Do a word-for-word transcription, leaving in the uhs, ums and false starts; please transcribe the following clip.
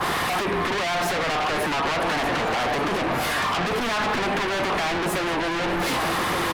फिर through app से अगर आपका स्मार्ट वॉच कनेक्ट होता है तो ठीक है। अब देखिए यहाँ पे कनेक्ट हो गया तो टाइम भी सही हो गई है।